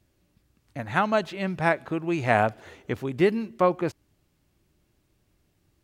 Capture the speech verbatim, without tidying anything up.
And how much impact could we have if we didn't focus